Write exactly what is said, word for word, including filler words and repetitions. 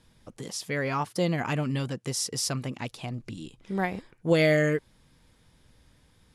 this very often, or I don't know that this is something I can be. Right. Where